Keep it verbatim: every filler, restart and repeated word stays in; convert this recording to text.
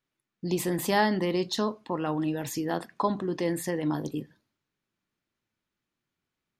Licenciada en Derecho por la Universidad Complutense de Madrid.